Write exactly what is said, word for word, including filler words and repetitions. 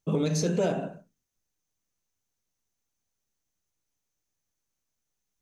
Como é que você tá?